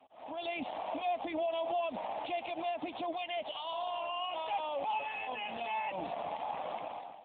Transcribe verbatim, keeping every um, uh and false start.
Willie Murphy one on one. Jacob Murphy to win it. Oh,